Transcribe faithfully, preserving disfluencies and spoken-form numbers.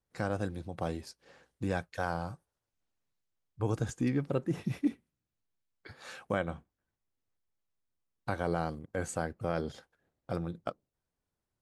caras del mismo país. De acá, Bogotá es tibio para ti. Bueno, a Galán, exacto, al, al, mu-